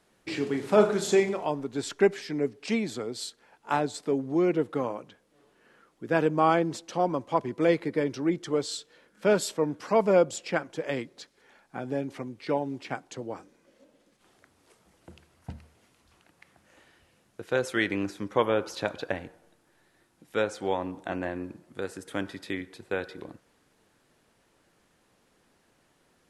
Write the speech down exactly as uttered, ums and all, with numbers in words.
We shall be focusing on the description of Jesus as the Word of God. With that in mind, Tom and Poppy Blake are going to read to us first from Proverbs chapter eight and then from John chapter one. The first reading is from Proverbs chapter eight, verse one, and then verses twenty-two to thirty-one.